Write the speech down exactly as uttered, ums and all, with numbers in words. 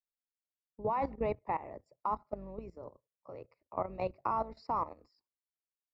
Wild grey parrots often whistle, click, or make other sounds.